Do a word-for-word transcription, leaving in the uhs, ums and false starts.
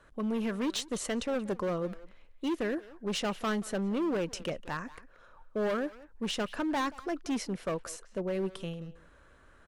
When we have reached the center of the globe, either we shall find some new way to get back, or we shall come back like decent folks the way we came.